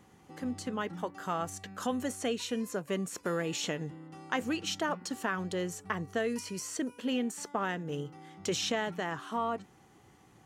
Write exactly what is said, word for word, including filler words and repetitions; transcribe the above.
Welcome to my podcast, Conversations of Inspiration. I've reached out to founders and those who simply inspire me to share their hard